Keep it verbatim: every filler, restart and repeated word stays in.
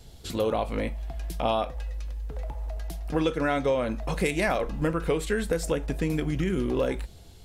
load off of me. Uh, we're looking around going, okay, yeah, remember coasters? That's like the thing that we do. Like,